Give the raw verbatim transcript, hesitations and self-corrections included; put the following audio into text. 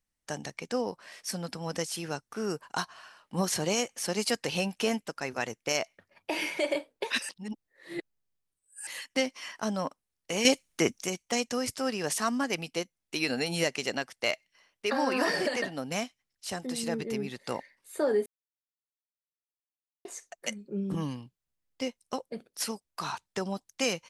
たんだけど、その友達曰く、あ、もうそれ、それちょっと偏見とか言われて、で、あの、えーって絶対トイストーリーはさんまで見てっていうのね、にだけじゃなくて。で、もう読んでてるあのね、ちゃんあ、うんと調べうんうん。てみると。そうです。確かに。うん。うん。で、お、え、そっかって思って、